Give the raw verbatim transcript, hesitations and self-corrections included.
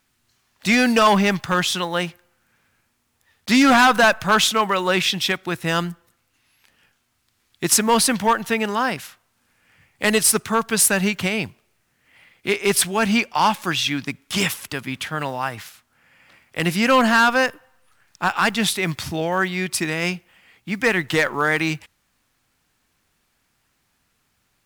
Do you know him personally? Do you have that personal relationship with him? It's the most important thing in life. And it's the purpose that he came. It's what he offers you, the gift of eternal life. And if you don't have it, I just implore you today, you better get ready.